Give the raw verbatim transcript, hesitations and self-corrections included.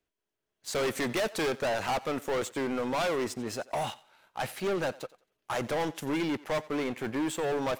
So if you get to it, that happened for a student of mine recently, said, oh, I feel that I don't really properly introduce all my